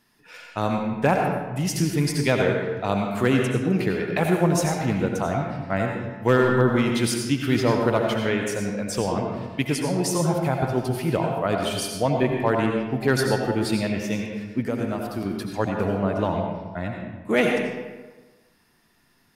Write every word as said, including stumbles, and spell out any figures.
Um, that these two things together um, create a boom period. Everyone is happy in that time, right? Where where we just decrease our production rates and, and so on, because well, we still have capital to feed off, right? It's just one big party. Who cares about producing anything? We got enough to to party the whole night long, right? Great.